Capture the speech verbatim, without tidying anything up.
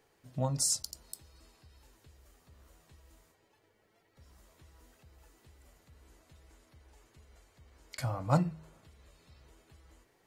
once. Come on.